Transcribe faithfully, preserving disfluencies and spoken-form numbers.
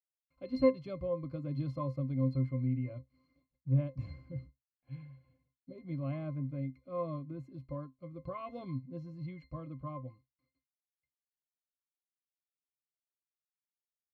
I just had to jump on because I just saw something on social media that made me laugh and think, oh, this is part of the problem. This is a huge part of the problem.